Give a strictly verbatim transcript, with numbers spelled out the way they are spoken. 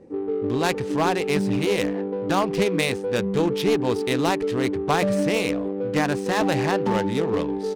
Black Friday is here. Don't miss the Docebos electric bike sale. Get seven hundred euros.